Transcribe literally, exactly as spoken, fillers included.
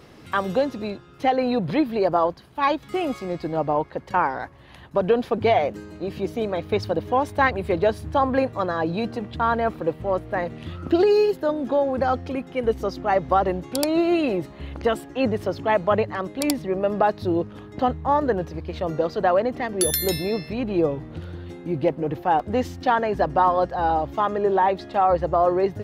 I'm going to be telling you briefly about five things you need to know about Qatar. But don't forget, if you see my face for the first time, if you're just stumbling on our YouTube channel for the first time, please don't go without clicking the subscribe button. Please just hit the subscribe button, and please remember to turn on the notification bell so that anytime we upload new video, you get notified. This channel is about uh, family lifestyle, it's about raising